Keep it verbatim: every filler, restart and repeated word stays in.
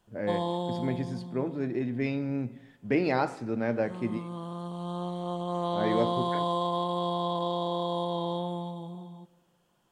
É, oh. Principalmente esses prontos, ele, ele vem bem ácido, né? Daquele. Oh. Aí o açúcar.